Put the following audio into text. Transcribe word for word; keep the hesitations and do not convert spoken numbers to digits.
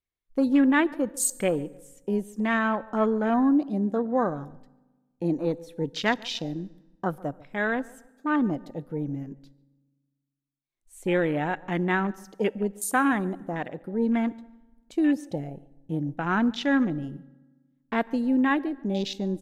The United States is now alone in the world in its rejection of the Paris Climate Agreement. Syria announced it would sign that agreement Tuesday in Bonn, Germany, at the United Nations